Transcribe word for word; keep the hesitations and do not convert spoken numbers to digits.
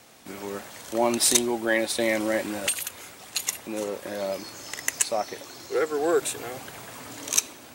Or one single grain of sand right in the, in the um, socket. Whatever works, you know.